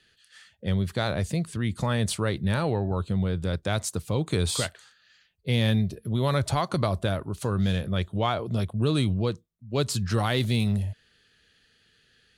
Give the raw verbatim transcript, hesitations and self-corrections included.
And we've got, I think, three clients right now we're working with that that's the focus. Correct. And we want to talk about that for a minute. Like why, like really what, what's driving